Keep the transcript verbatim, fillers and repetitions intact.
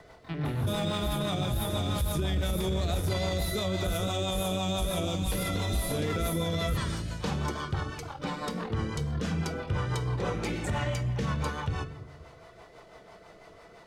زینبو عذاب دادم زینبو